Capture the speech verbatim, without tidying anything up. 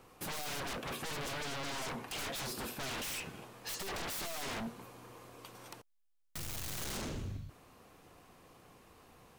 Fire that before the rainbow catches the fish. Stick it solid.